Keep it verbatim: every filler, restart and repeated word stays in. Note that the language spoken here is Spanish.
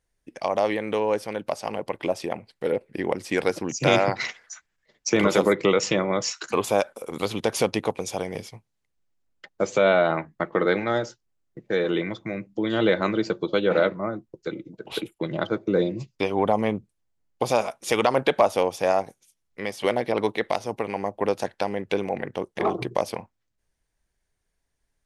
Ahora viendo eso en el pasado, no sé por qué lo hacíamos, pero igual sí Sí, resulta, sí, no sé por qué lo hacíamos. resulta, resulta exótico pensar en eso. Hasta me acordé una vez que le dimos como un puño a Alejandro y se puso a llorar, ¿no? Del, del, del puñazo que le dimos. Seguramente, o sea, seguramente pasó, o sea, me suena que algo que pasó, pero no me acuerdo exactamente el momento en el que pasó.